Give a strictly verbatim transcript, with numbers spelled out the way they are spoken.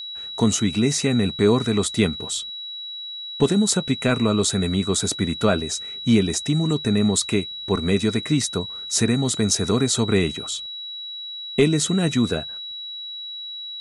con su iglesia en el peor de los tiempos. Podemos aplicarlo a los enemigos espirituales, y el estímulo tenemos que, por medio de Cristo, seremos vencedores sobre ellos. Él es una ayuda,